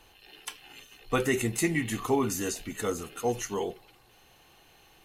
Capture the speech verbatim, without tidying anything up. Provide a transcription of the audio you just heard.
But they continued to coexist because of cultural